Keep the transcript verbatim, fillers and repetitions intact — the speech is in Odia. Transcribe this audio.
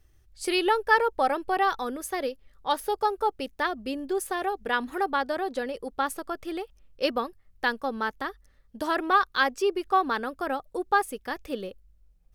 ଶ୍ରୀଲଙ୍କାର ପରମ୍ପରା ଅନୁସାରେ, ଅଶୋକଙ୍କ ପିତା ବିନ୍ଦୁସାର ବ୍ରାହ୍ମଣବାଦର ଜଣେ ଉପାସକ ଥିଲେ ଏବଂ ତାଙ୍କ ମାତା ଧର୍ମା ଆଜୀବିକମାନଙ୍କର ଉପାସିକା ଥିଲେ ।